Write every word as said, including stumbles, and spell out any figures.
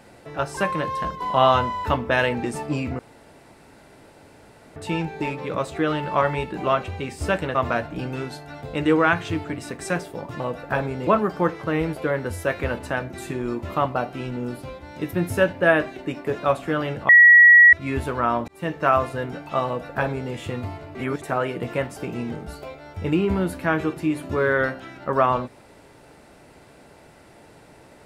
a second attempt on combating this evil. The Australian Army launched a second to combat the emus, and they were actually pretty successful of ammunition. One report claims during the second attempt to combat the emus, it's been said that the Australian Army used around ten thousand of ammunition to retaliate against the emus. And the emus' casualties were around